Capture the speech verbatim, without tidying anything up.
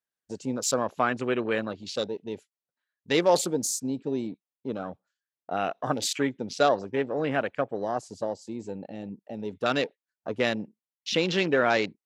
The team that somehow finds a way to win. Like you said, they, they've they've also been sneakily, you know, uh, on a streak themselves. Like they've only had a couple losses all season, and and they've done it again, changing their I